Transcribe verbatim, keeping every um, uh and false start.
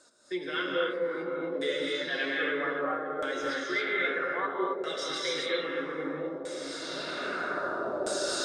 Things that I'm most big and I really want to prioritize is creating a remarkable self-sustainability.